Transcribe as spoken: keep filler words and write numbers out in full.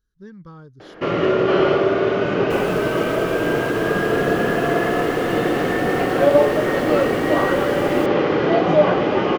Then by the Spirit.